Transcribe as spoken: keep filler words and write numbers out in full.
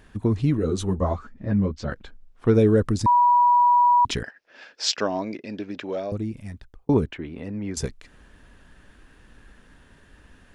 Local heroes were Bach and Mozart, for they represent nature, strong individuality, and poetry in music.